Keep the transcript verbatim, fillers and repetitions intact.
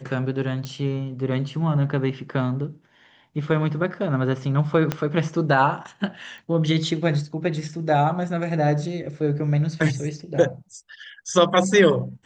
intercâmbio durante, durante um ano, eu acabei ficando. E foi muito bacana, mas assim, não foi, foi para estudar. O objetivo, a desculpa é de estudar, mas na verdade foi o que eu menos fiz, foi estudar. Só passeou.